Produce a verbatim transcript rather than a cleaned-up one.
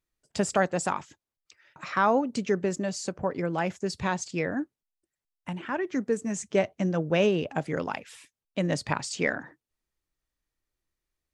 to start this off, how did your business support your life this past year? And how did your business get in the way of your life in this past year?